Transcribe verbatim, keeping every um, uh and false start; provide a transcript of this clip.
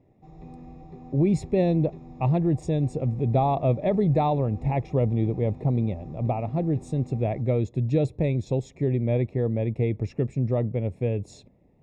we spend one hundred cents of the do of every dollar in tax revenue that we have coming in. About one hundred cents of that goes to just paying Social Security, Medicare, Medicaid, prescription drug benefits,